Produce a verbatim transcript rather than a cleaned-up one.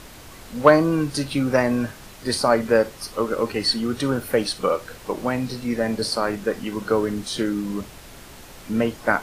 when did you then decide that, okay, okay, so you were doing Facebook, but when did you then decide that you were going to make that